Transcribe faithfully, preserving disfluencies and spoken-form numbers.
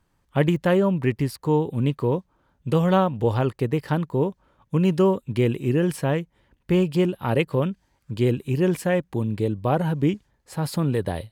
ᱟᱹᱰᱤ ᱛᱟᱭᱚᱢ ᱵᱨᱤᱴᱤᱥ ᱠᱚ ᱩᱱᱤᱠᱚ ᱫᱚᱦᱲᱟ ᱵᱚᱦᱟᱞ ᱠᱮᱫᱮ ᱠᱷᱟᱱ ᱠᱚ ᱩᱱᱤᱫᱚ ᱜᱮᱞᱤᱨᱟᱹᱞ ᱥᱟᱭ ᱯᱮᱜᱮᱞ ᱟᱨᱮ ᱠᱷᱚᱱ ᱜᱮᱞᱤᱨᱟᱹᱞ ᱥᱟᱭ ᱯᱩᱱᱜᱮᱞ ᱵᱟᱨ ᱦᱟᱹᱵᱤᱡ ᱥᱟᱥᱚᱱ ᱞᱮᱫᱟᱭ ᱾